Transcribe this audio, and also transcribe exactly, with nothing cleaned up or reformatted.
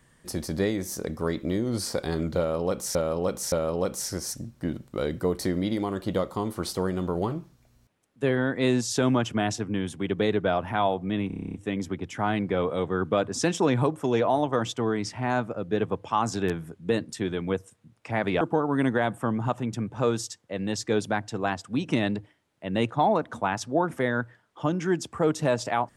To today's great news, and uh, let's uh, let's uh, let's go to media monarchy dot com for story number one. There is so much massive news. We debate about how many things we could try and go over, but essentially, hopefully, all of our stories have a bit of a positive bent to them with caveat. Report we're going to grab from Huffington Post, and this goes back to last weekend, and they call it class warfare. Hundreds protest out.